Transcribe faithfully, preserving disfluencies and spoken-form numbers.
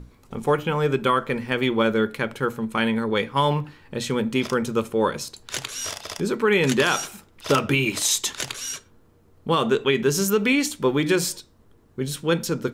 Unfortunately, the dark and heavy weather kept her from finding her way home as she went deeper into the forest. These are pretty in-depth. The Beast. Well, th wait, this is the Beast? But we just, we just went to the